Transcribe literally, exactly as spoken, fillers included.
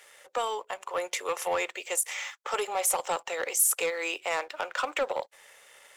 boat. I'm going to avoid because putting myself out there is scary and uncomfortable.